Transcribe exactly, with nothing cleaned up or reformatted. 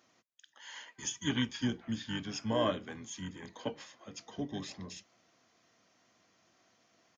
Es irritiert mich jedes Mal, wenn sie den Kopf als Kokosnuss